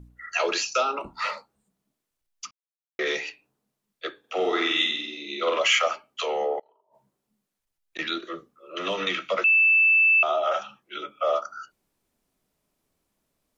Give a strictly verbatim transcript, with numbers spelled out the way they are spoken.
Auristano, e, e poi ho lasciato il, non il partito, ma il,